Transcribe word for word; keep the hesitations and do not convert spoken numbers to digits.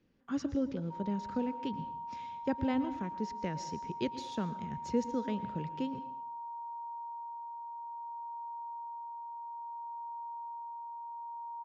også er blevet glade for deres kollagen. Jeg blander faktisk deres C P et, som er testet ren kollagen,